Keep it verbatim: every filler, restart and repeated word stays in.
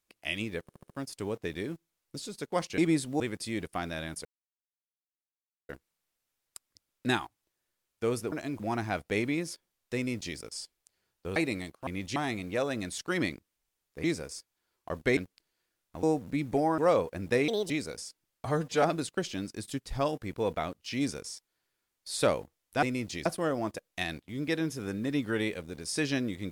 any difference to what they do? It's just a question. Babies, we'll leave it to you to find that answer. Now, those that want to have babies, they need Jesus. Those fighting and crying, crying and yelling and screaming, they need Jesus. Our baby will be born, grow, and they need Jesus. Our job as Christians is to tell people about Jesus. So, that they need Jesus. That's where I want to end. You can get into the nitty-gritty of the decision. You can